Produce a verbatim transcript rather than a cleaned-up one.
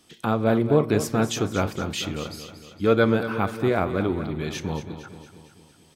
اولین بار قسمت شد رفتم شیراز. یادم هفته اول اردیبهشت ماه بود.